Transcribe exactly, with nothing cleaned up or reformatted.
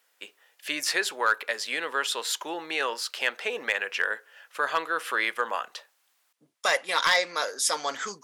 feeds his work as Universal School Meals campaign manager for Hunger Free Vermont. But, you know, I'm uh, someone who